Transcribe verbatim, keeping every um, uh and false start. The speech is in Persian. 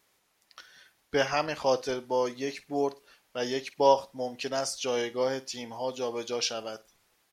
به همین خاطر با یک برد و یک باخت ممکن است جایگاه تیم‌ها جابجا شود.